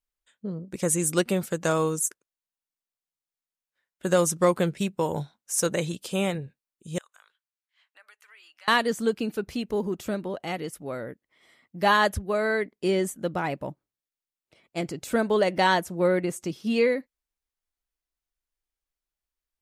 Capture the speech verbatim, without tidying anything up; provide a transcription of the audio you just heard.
because he's looking for those, for those broken people so that he can heal them. Number three, God is looking for people who tremble at his word. God's word is the Bible. And to tremble at God's word is to hear